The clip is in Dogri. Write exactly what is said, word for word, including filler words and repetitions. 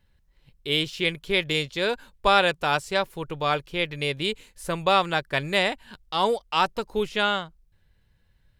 एशियन खेढें च भारत आसेआ फुटबाल खेढने दी संभावना कन्नै अऊं अत्त खुश आं।